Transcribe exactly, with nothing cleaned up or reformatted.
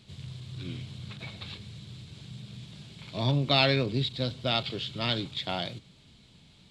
अहंकार अधिष्ठस्ता कृष्णार इच्छाएं